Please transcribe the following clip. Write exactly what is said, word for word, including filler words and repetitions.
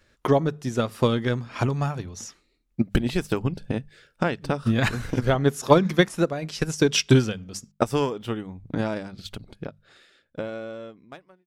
Grommet dieser Folge. Hallo Marius. Bin ich jetzt der Hund? Hä? Hi, Tag. Ja, wir haben jetzt Rollen gewechselt, aber eigentlich hättest du jetzt still sein müssen. Achso, Entschuldigung. Ja, ja, das stimmt, ja. Äh, meint man